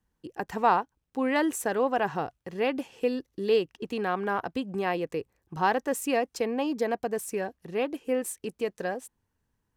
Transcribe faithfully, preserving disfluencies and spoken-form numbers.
अथवा पुझल् सरोवरः red hill lake इति नाम्ना अपि ज्ञायते, भारतस्य चेन्नै जनपदस्य रेड् हिल्स् इत्यत्र स्